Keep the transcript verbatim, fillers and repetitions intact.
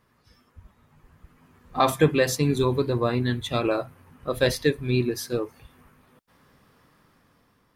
After blessings over the wine and challah, a festive meal is served.